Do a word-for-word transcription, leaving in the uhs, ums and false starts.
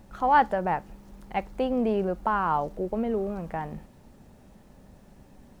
เขาอาจจะแบบ acting ดีหรือเปล่ากูก็ไม่รู้เหมือนกัน